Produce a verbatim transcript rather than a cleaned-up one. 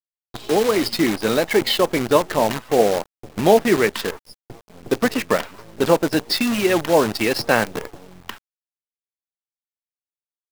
Always choose electric shopping dot com for Morphy Richards, the British brand that offers a two-year warranty as standard.